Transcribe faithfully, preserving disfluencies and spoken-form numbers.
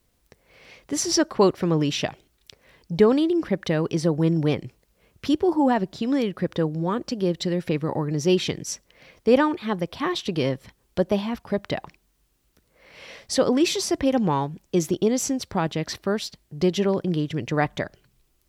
This is a quote from Alicia. Donating crypto is a win-win. People who have accumulated crypto want to give to their favorite organizations. They don't have the cash to give, but they have crypto. So Alicia Cepeda Mal is the Innocence Project's first digital engagement director.